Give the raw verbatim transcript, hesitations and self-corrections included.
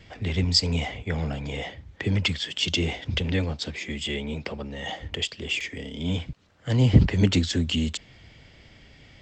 내림생에 용랑에 페미틱스 지대 됨된과 접수제 인 더번에 데스트레슈이 아니 페미틱스기